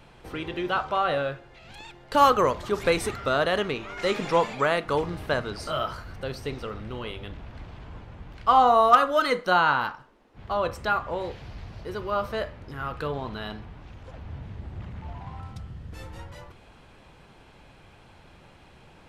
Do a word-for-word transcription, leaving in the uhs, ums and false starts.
Free to do that bio. Cargaroks, your basic bird enemy. They can drop rare golden feathers. Ugh, those things are annoying and... Oh, I wanted that! Oh, it's down... Oh, is it worth it? No, go on then.